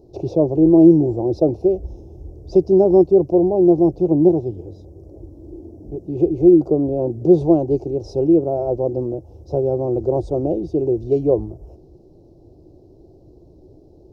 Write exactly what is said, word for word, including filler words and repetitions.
qui sont vraiment émouvants. Et ça me fait... C'est une aventure pour moi, une aventure merveilleuse. J'ai eu comme un besoin d'écrire ce livre avant de me... Vous savez, avant le grand sommeil, c'est Le vieil homme.